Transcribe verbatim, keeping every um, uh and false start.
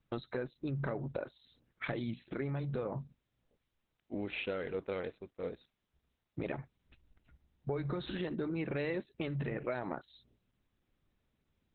Moscas incautas. Ahí rima y todo. Ush, a ver, otra vez, otra vez. Mira. Voy construyendo mis redes entre ramas.